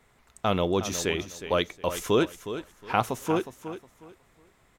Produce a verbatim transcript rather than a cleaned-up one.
I don't know, what'd you say, like a foot? Half a foot?